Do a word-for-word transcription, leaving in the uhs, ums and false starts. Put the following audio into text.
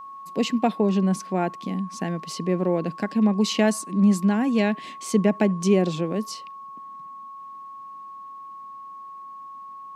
очень похожи на схватки сами по себе в родах. Как я могу сейчас, не зная, себя поддерживать?